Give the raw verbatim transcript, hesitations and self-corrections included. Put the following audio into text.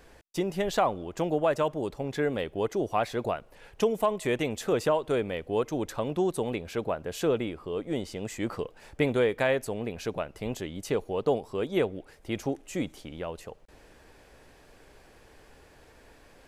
今天上午，中国外交部通知美国驻华使馆，中方决定撤销对美国驻成都总领事馆的设立和运行许可，并对该总领事馆停止一切活动和业务提出具体要求。